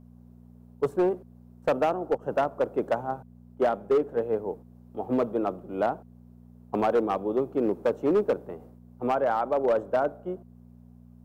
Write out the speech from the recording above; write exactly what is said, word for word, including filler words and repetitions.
उसने सरदारों को खिताब करके कहा कि आप देख रहे हो मोहम्मद बिन अब्दुल्ला हमारे माबूदों की नुक्ताचीनी करते हैं, हमारे आबा व अजदाद की